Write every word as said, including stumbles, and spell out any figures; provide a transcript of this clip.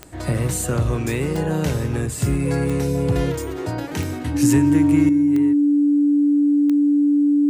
ऐसा हो मेरा नसीब जिंदगी